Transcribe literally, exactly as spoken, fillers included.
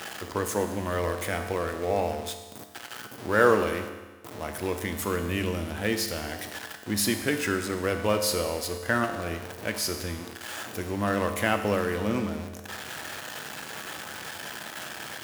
the peripheral glomerular capillary walls. Rarely, like looking for a needle in a haystack, we see pictures of red blood cells apparently exiting the glomerular capillary lumen